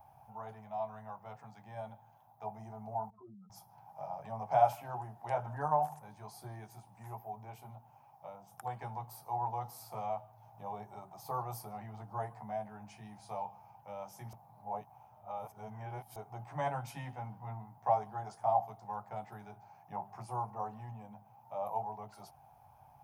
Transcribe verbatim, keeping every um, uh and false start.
celebrating and honoring our veterans again, there'll be even more improvements. Uh, you know, in the past year, we, we had the mural. As you'll see, it's this beautiful addition. Uh, Lincoln looks overlooks, uh, you know, the, the service. And he was a great commander-in-chief, so uh, seems white. Uh, and the, the commander-in-chief and probably the greatest conflict of our country that, you know, preserved our union uh, overlooks this.